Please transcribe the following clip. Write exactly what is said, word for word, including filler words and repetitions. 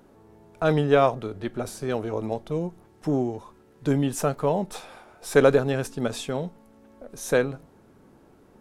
un milliard de déplacés environnementaux pour deux mille cinquante, c'est la dernière estimation, celle